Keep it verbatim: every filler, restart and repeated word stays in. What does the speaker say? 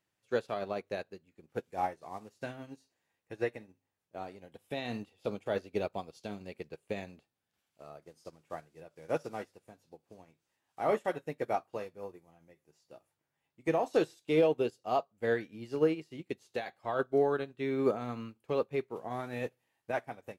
stress how I like that, that you can put guys on the stones, because they can, uh, you know, defend. If someone tries to get up on the stone, they could defend uh, against someone trying to get up there. That's a nice defensible point. I always try to think about playability when I make this stuff. You could also scale this up very easily, so you could stack cardboard and do um, toilet paper on it, that kind of thing.